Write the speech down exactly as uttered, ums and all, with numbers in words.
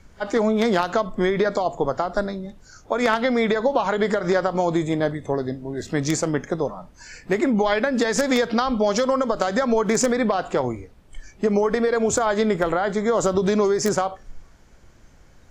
बातें हुई हैं, यहाँ का मीडिया तो आपको बताता नहीं है, और यहाँ के मीडिया को बाहर भी कर दिया था मोदी जी ने अभी थोड़े दिन इसमें जी समिट के दौरान। लेकिन बाइडेन जैसे वियतनाम पहुंचे उन्होंने बता दिया मोदी से मेरी बात क्या हुई है। ये मोदी मेरे मुंह से आज ही निकल रहा है, क्योंकि असदुद्दीन ओवैसी साहब